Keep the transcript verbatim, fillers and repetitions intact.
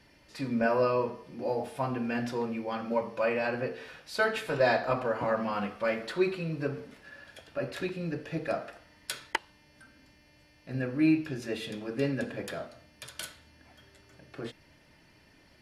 too mellow, all fundamental, and you want more bite out of it, search for that upper harmonic by tweaking the by tweaking the pickup and the reed position within the pickup.